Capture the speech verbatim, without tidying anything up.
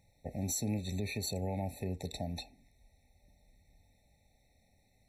and soon a delicious aroma filled the tent.